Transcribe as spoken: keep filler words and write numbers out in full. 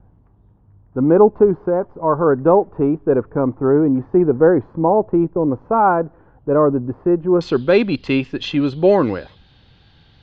The middle two sets are her adult teeth that have come through, and you see the very small teeth on the side that are the deciduous or baby teeth that she was born with.